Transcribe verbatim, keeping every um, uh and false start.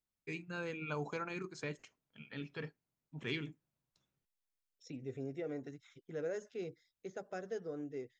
digna del agujero negro que se ha hecho en, en la historia. Increíble. Sí, definitivamente. Sí. Y la verdad es que esa parte donde